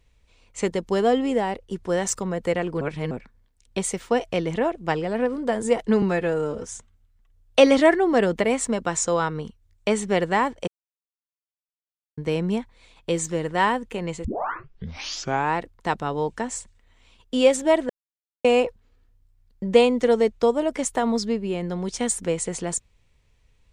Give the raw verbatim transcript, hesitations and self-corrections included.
se te pueda olvidar y puedas cometer algún error. Ese fue el error, valga la redundancia, número dos. El error número tres me pasó a mí. Es verdad, es pandemia, es verdad que necesitamos usar tapabocas y es verdad que dentro de todo lo que estamos viviendo muchas veces las